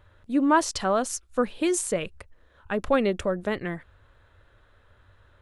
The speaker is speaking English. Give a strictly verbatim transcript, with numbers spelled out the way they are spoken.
You must tell us, for his sake." I pointed toward Ventnor.